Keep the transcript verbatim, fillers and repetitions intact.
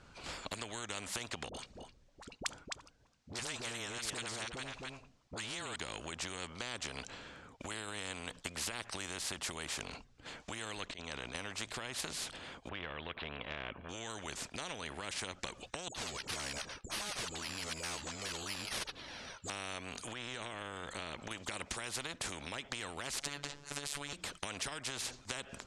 on the word unthinkable. Do you think any of this would have happened a year ago? Would you imagine we're in exactly this situation? We are looking at an energy crisis. We are looking at war with not only Russia, but also with China, possibly even now the Middle East. Um, we are, uh, we've got a president who might be arrested this week on charges that